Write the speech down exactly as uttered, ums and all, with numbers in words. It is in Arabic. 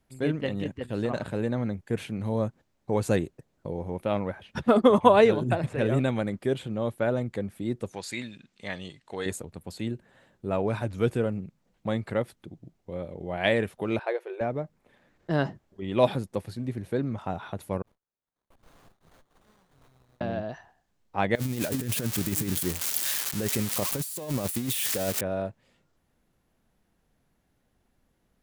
فيلم جدا يعني جدا خلينا الصراحه. خلينا ما ننكرش ان هو هو سيء. هو هو فعلا وحش. لكن هو ايوه خل... فعلا سيء أوي. خلينا ما ننكرش ان هو فعلا كان فيه تفاصيل يعني كويسة، وتفاصيل لو واحد فيتران ماينكرافت و... وعارف كل حاجة في اللعبة اه ويلاحظ التفاصيل دي في الفيلم ه- هتفرج يعني. آه، عجبني الاتنشن تو ديتيل فيها، لكن كقصة ما فيش ك... ك